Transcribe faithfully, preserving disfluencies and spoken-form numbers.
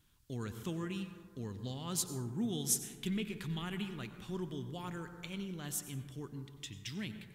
or authority, or laws, or rules can make a commodity like potable water any less important to drink